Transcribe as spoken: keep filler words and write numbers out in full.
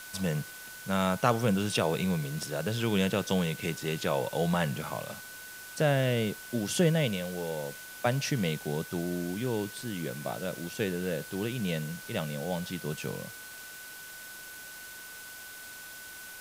那大部分人都是叫我英文名字啊，但是如果你要叫中文，也可以直接叫我欧曼就好了。在五岁那一年，我搬去美国读幼稚园吧，在五岁对不对？读了一年一两年，我忘记多久了。